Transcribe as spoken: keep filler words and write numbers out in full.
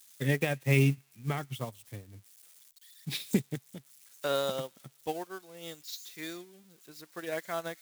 And it got paid. Microsoft is paying them. uh, Borderlands two is a pretty iconic